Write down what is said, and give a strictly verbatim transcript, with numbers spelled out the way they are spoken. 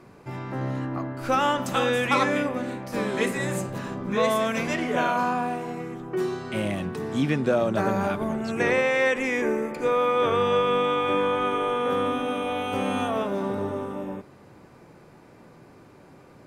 I'll comfort you until this is morning light. And even though nothing happened on this let you go.